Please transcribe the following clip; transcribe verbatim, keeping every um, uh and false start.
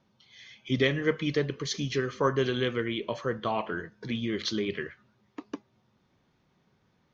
He then repeated the procedure for the delivery of her daughter three years later.